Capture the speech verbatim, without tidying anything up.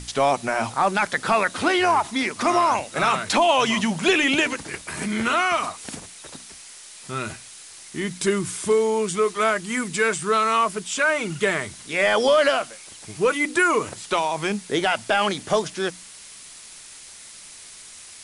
Start now. I'll knock the color clean off you. Come on. on. And I'll right. tar you, you lily-livered... Enough! Huh. You two fools look like you've just run off a chain gang. Yeah, what of it? What are you doing? Starving. They got bounty posters.